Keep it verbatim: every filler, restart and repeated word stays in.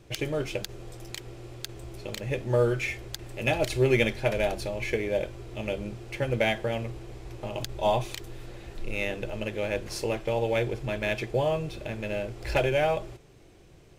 actually merged them. So I'm going to hit merge, and now it's really going to cut it out, so I'll show you that. I'm going to turn the background um, off, and I'm going to go ahead and select all the white with my magic wand. I'm going to cut it out,